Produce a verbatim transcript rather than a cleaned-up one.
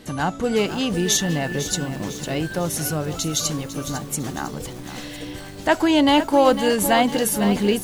napolje i više ne vreće unutra i to se zove čišćenje pod znacima navoda. Tako je neko od zainteresovanih lica